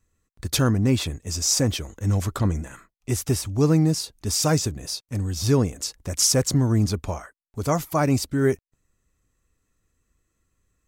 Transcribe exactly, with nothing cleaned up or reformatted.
Determination is essential in overcoming them. It's this willingness, decisiveness, and resilience that sets Marines apart. With our fighting spirit...